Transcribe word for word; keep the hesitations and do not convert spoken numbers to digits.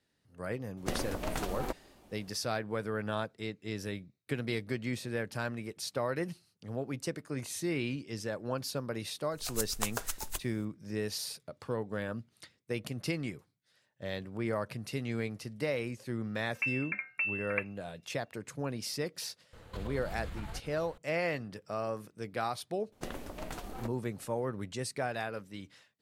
right? And we've said it before. They decide whether or not it is a going to be a good use of their time to get started. And what we typically see is that once somebody starts listening to this program, they continue. And we are continuing today through Matthew. We are in uh, chapter twenty-six, and we are at the tail end of the gospel. Moving forward, we just got out of the